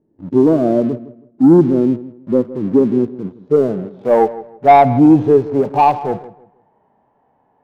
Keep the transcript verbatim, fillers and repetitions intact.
blood, even the forgiveness of sin. So God uses the Apostle